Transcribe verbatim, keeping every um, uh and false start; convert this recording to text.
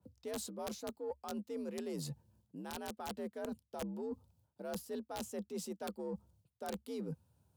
त्यस वर्षको अन्तिम रिलिज नाना पाटेकर, तब्बू र शिल्पा शेट्टीसितको तरकिब